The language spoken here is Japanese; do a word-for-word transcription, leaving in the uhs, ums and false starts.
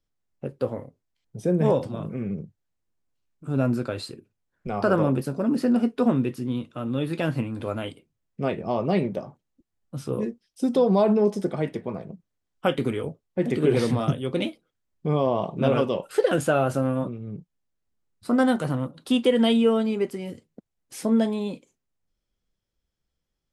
ヘッドホン無線のヘッを、ドホン。まあ、うん。普段使いしてる。なるたほだまあど。別にこの無線のヘッドホン別にあノイズキャンセリングとかない。ない。あ、ないんだ。そで、う。すると周りの音とか入ってこないの？入ってくるよ。入っ入っててくくるる。けど、まあ、よくね。うわあ、なだから、るほど。普段さ、そうの、ん。そんななんかその、聞いてる内容に別に、そんなに